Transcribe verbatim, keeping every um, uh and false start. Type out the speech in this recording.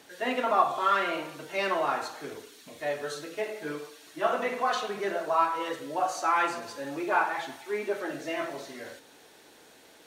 If you're thinking about buying the panelized coop, okay, versus the kit coop, the other big question we get a lot is what sizes, and we got actually three different examples here.